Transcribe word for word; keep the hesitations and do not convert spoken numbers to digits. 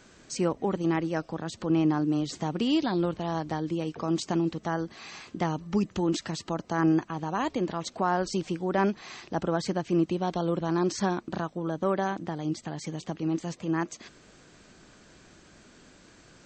ordinària corresponent al mes d'abril. En l'ordre del dia hi consten un total de vuit punts que es porten a debat, entre els quals hi figuren l'aprovació definitiva de l'ordenança reguladora de la instal·lació d'establiments destinats